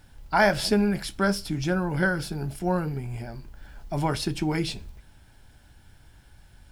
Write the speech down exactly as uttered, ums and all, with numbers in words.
I have sent an express to General Harrison informing him of our situation.